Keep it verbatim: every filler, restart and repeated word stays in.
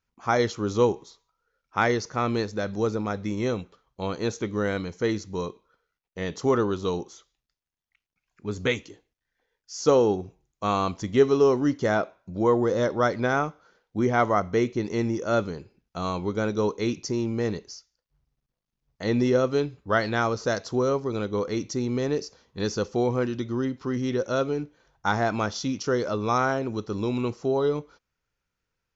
highest results, highest comments that wasn't my D M on Instagram and Facebook and Twitter results was bacon. So um, to give a little recap where we're at right now, we have our bacon in the oven. Um, we're going to go eighteen minutes in the oven. Right now it's at twelve. We're going to go eighteen minutes, and it's a four hundred degree preheated oven. I had my sheet tray aligned with aluminum foil.